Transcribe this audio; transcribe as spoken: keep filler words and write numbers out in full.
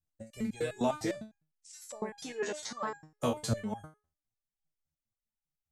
and get it locked in. For a period of time. Oh, tell me more.